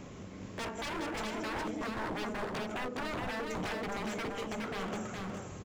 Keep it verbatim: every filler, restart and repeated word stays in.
But some of the stories now was a little too hard to get the message across.